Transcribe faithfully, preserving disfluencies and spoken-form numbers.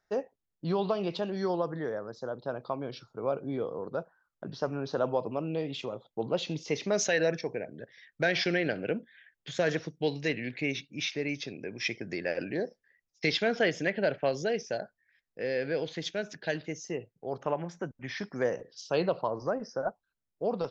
yoldan geçen üye olabiliyor ya. Mesela bir tane kamyon şoförü var, üye orada. Hani mesela, mesela bu adamların ne işi var futbolda? Şimdi seçmen sayıları çok önemli. Ben şuna inanırım. Bu sadece futbolda değil, ülke iş- işleri için de bu şekilde ilerliyor. Seçmen sayısı ne kadar fazlaysa e, ve o seçmen kalitesi ortalaması da düşük ve sayı da fazlaysa orada